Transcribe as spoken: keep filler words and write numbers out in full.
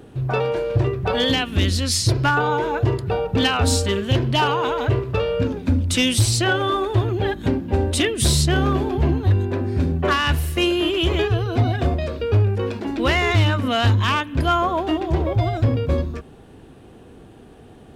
Love is a spark lost in the dark. Too soon, too soon, I feel wherever I go.